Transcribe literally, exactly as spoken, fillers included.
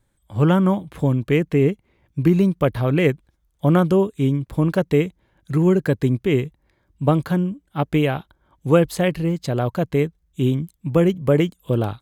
ᱦᱚᱞᱟᱱᱚᱜ ᱯᱷᱳᱱᱯᱮ ᱛᱮ ᱵᱤᱞᱤᱧ ᱯᱟᱴᱷᱟᱣ ᱞᱮᱫ ᱚᱱᱟᱫᱚ ᱤᱧ ᱯᱷᱳᱱ ᱠᱟᱛᱮ ᱨᱩᱣᱟᱹᱲ ᱠᱟᱹᱛᱤᱧ ᱯᱮ ᱵᱟᱝᱠᱷᱟᱱ ᱟᱯᱮᱭᱟᱜ ᱳᱭᱮᱵᱽᱥᱟᱭᱤᱴ ᱨᱮ ᱪᱟᱞᱟᱣ ᱠᱟᱛᱮᱫ ᱤᱧ ᱵᱟᱹᱲᱤᱡ ᱵᱟᱹᱲᱤᱡ ᱚᱞᱟ